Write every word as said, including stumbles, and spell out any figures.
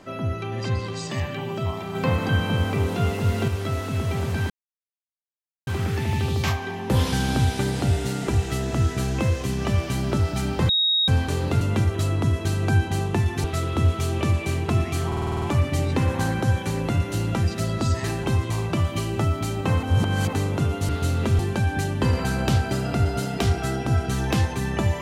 This is a sample of our